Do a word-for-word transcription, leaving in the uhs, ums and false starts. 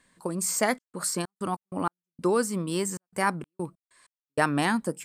ficou em sete por cento no acumulado de doze meses até abril. E a meta que